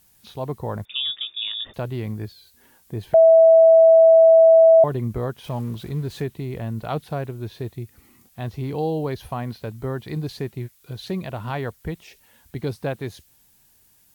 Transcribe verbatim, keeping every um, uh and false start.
Slobberkorn studying this this recording bird songs in the city and outside of the city, and he always finds that birds in the city uh, sing at a higher pitch because that is